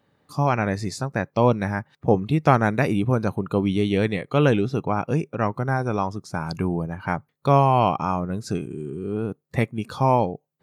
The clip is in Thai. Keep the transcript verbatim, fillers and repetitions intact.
ข้อ analysis ตั้งแต่ต้นนะฮะผมที่ตอนนั้นได้อิทธิพลจากคุณกวีเยอะๆเนี่ยก็เลยรู้สึกว่าเอ้ยเราก็น่าจะลองศึกษาดูนะครับก็เอาหนังสือ technical